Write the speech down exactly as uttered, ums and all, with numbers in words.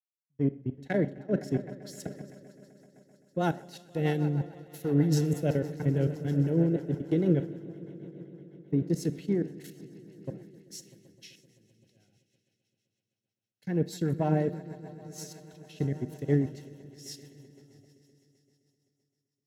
the, the entire galaxy for a second. But then, for reasons that are kind of unknown at the beginning of it, they disappeared from the galactic stage and kind of survived as cautionary fairy tales.